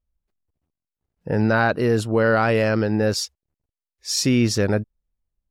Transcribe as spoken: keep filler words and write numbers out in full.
And that is where I am in this season.